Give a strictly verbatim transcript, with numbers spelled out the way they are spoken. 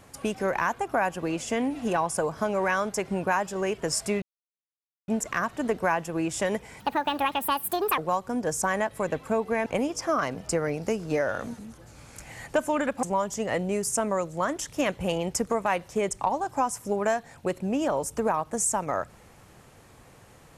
Speaker at the graduation. He also hung around to congratulate the students after the graduation. The program director says students are welcome to sign up for the program anytime during the year. The Florida Department is launching a new summer lunch campaign to provide kids all across Florida with meals throughout the summer.